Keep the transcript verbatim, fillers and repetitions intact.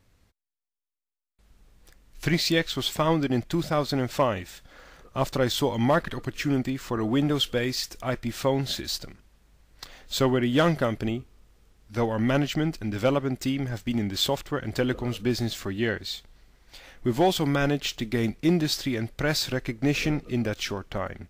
three C X was founded in two thousand five after I saw a market opportunity for a Windows-based I P phone system. So we're a young company, though our management and development team have been in the software and telecoms business for years. We've also managed to gain industry and press recognition in that short time.